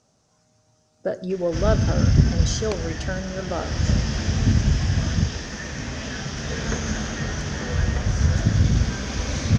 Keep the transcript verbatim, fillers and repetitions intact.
But you will love her, and she'll return your love.